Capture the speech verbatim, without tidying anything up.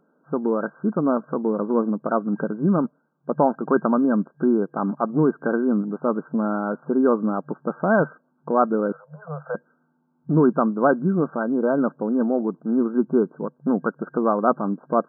все было рассчитано, все было разложено по разным корзинам. Потом в какой-то момент ты там одну из корзин достаточно серьезно опустошаешь, вкладываешь в бизнесы. Ну и там два бизнеса, они реально вполне могут не взлететь. Вот, ну, как ты сказал, да, там ситуация